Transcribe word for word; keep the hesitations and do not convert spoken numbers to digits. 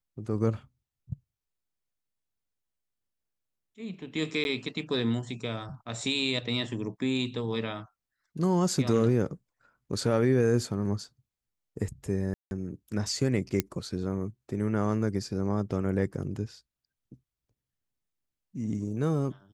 a tocar. Sí, tu tío, ¿qué, qué tipo de música hacía? ¿Tenía su grupito o era, No, hace qué onda? todavía. O sea, vive de eso nomás. Este, em, nació en Equeco, se llama. Tiene una banda que se llamaba Tonolec antes. Y no,